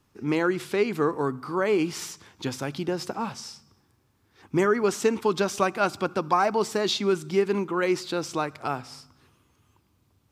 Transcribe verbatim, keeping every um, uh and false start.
Mary favor or grace just like he does to us. Mary was sinful just like us, but the Bible says she was given grace just like us.